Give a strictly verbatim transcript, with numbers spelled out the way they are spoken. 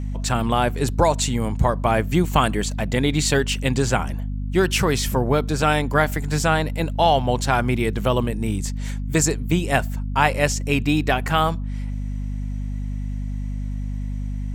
Time Live is brought to you in part by Viewfinder's Identity Search and Design. Your choice for web design, graphic design, and all multimedia development needs. Visit V F I S A D dot com